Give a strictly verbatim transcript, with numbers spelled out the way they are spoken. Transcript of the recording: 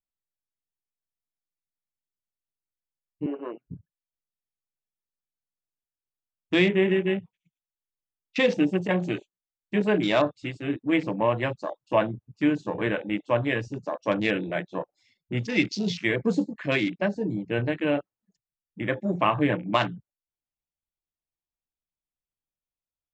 嗯嗯，对对对对。确实是这样子，就是你要其实为什么你要找专就是所谓的你专业的是找专业的人来做，你自己自学不是不可以，但是你的那个你的步伐会很慢。